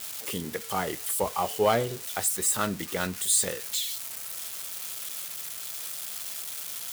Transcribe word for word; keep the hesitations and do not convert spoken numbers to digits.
in the pipe for a while as the sun began to set.